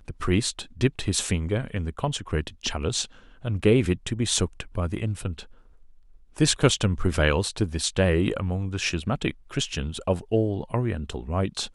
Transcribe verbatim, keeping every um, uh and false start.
The priest dipped his finger in the consecrated chalice and gave it to be sucked by the infant. This custom prevails to this day among the schismatic Christians of all Oriental rites.